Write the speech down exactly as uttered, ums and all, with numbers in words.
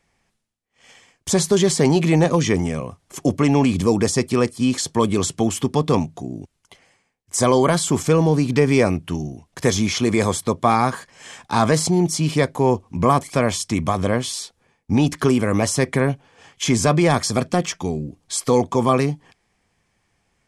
Přestože se nikdy neoženil, v uplynulých dvou desetiletích splodil spoustu potomků. Celou rasu filmových deviantů, kteří šli v jeho stopách a ve snímcích jako Bloodthirsty Brothers, Meat Cleaver Massacre či Zabiják s vrtačkou stolkovali